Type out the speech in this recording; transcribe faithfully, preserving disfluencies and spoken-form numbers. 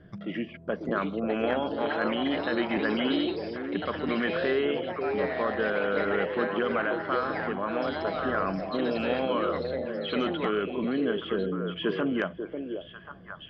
C'est juste passer un bon moment en famille, avec des amis. C'est pas chronométré, il n'y a pas de podium à la fin. C'est vraiment passer un bon moment euh, sur notre commune ce, ce samedi-là.